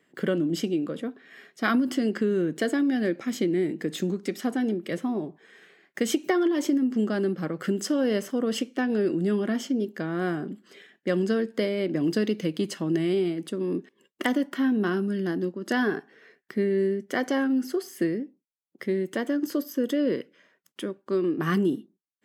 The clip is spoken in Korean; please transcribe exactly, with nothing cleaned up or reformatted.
그런 음식인 거죠. 자, 아무튼 그 짜장면을 파시는 그 중국집 사장님께서 그 식당을 하시는 분과는 바로 근처에 서로 식당을 운영을 하시니까 명절 때 명절이 되기 전에 좀 따뜻한 마음을 나누고자 그 짜장 소스, 그 짜장 소스를 조금 많이